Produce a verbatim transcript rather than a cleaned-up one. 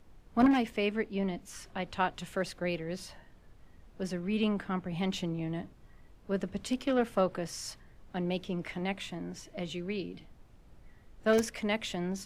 One of my favorite units I taught to first graders was a reading comprehension unit with a particular focus on making connections as you read. Those connections